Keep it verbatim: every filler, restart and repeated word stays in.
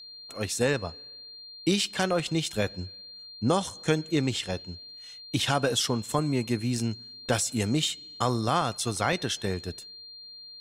euch selber. Ich kann euch nicht retten, noch könnt ihr mich retten. Ich habe es schon von mir gewiesen, dass ihr mich, Allah, zur Seite stelltet.